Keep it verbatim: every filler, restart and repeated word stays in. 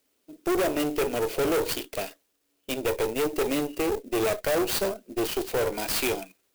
puramente morfológica, independientemente de la causa de su formación.